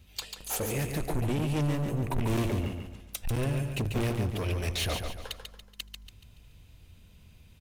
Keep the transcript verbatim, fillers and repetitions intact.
Verehrte Kolleginnen und Kollegen, Herr Gebärdendolmetscher.